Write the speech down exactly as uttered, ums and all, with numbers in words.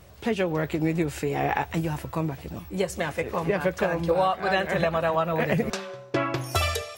Pleasure working with you, Faye. I, I, you have to come back, you know. Yes, may I have to come. You have to come. Thank you. What would I tell them what I want to do?